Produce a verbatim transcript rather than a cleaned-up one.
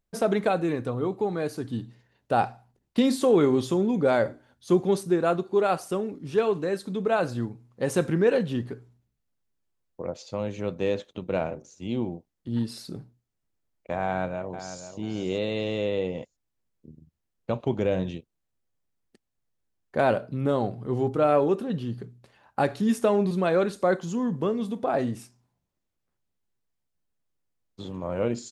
Essa brincadeira então, eu começo aqui. Tá. Quem sou eu? Eu sou um lugar. Sou considerado o coração geodésico do Brasil. Essa é a primeira dica. Coração geodésico do Brasil. Isso. Cara, você é Campo Grande. Cara, não. Eu vou para outra dica. Aqui está um dos maiores parques urbanos do país. Dos maiores